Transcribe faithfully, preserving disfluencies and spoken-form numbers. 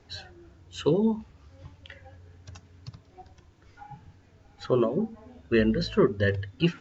So, so now we understood that if